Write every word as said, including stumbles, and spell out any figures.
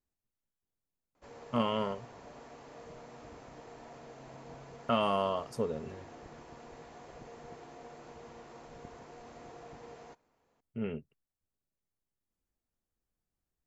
ああ、ああ、そうだよね。うん。